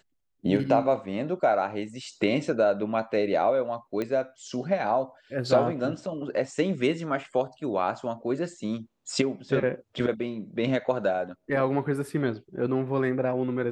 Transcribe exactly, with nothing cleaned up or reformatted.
E eu E tava vendo, cara, a resistência da- do material é uma coisa surreal. Salvo engano, exato. são, é cem vezes mais forte que o aço, uma coisa assim. Se eu, se eu É, tiver bem, bem recordado. é alguma coisa assim mesmo. Eu não vou lembrar o número